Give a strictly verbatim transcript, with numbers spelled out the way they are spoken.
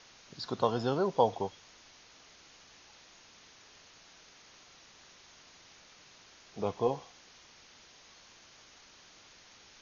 Est-ce que t'as réservé ou pas encore? D'accord.